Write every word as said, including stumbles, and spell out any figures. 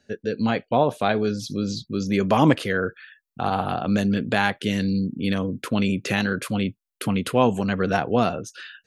that, that might qualify was was was the Obamacare uh, amendment back in, you know, twenty ten or twenty twelve, whenever that was.